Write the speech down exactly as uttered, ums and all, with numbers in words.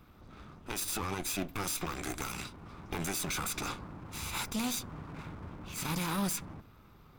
Ist zu Alexei Passmann gegangen, dem Wissenschaftler. Wirklich? Wie sah der aus?